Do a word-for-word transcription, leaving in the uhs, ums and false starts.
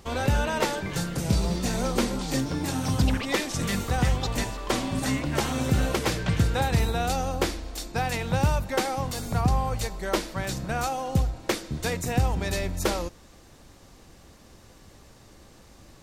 Tell me they've told